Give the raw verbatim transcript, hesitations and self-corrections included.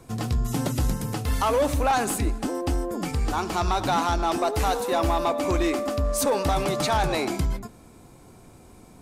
Alo Francis Nankamagaha namba tatu ya mama puli Sumba mwichane